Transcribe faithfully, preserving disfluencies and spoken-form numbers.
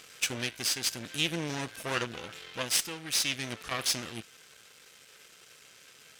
which will make the system even more portable while still receiving approximately